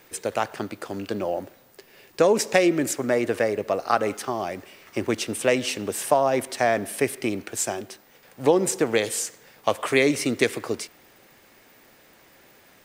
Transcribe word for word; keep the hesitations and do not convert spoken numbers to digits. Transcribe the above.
that that can become the norm. Those payments were made available at a time in which inflation was five, ten, fifteen percent, runs the risk of creating difficulty